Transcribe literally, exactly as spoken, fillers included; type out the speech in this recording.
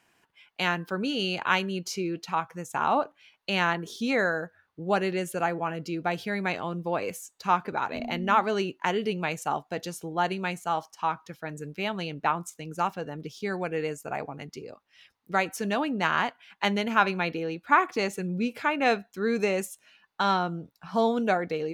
And for me, I need to talk this out and hear what it is that I want to do by hearing my own voice talk about it and not really editing myself, but just letting myself talk to friends and family and bounce things off of them to hear what it is that I want to do. Right. So knowing that, and then having my daily practice, and we kind of through this um, honed our daily